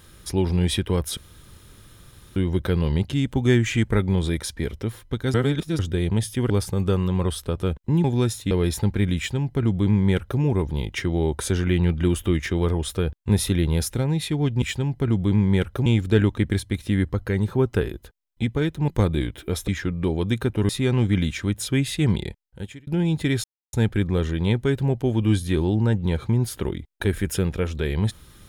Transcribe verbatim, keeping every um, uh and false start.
сложную ситуацию в экономике и пугающие прогнозы экспертов показали рождаемости согласно данным Росстата не властиваясь на приличном по любым меркам уровне, чего, к сожалению, для устойчивого роста населения страны сегодняшним по любым меркам и в далекой перспективе пока не хватает. И поэтому падают, а ищут доводы, которые россиян увеличивать свои семьи. Очередное интересное предложение по этому поводу сделал на днях Минстрой. Коэффициент рождаемости